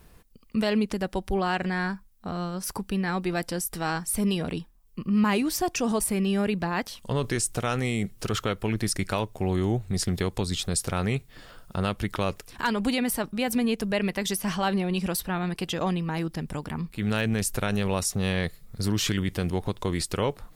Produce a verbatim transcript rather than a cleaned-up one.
veľmi teda populárna uh, skupina obyvateľstva seniory. Majú sa čoho seniori báť? Ono tie strany trošku aj politicky kalkulujú, myslím tie opozičné strany. A napríklad... Áno, budeme sa, viac menej to berme, takže sa hlavne o nich rozprávame, keďže oni majú ten program. Kým na jednej strane vlastne zrušili by ten dôchodkový strop,